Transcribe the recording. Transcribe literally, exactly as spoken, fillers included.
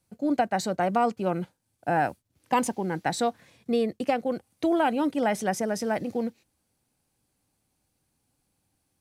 kuntataso tai valtion ö, kansakunnan taso, niin ikään kuin tullaan jonkinlaisilla sellaisilla niin kuin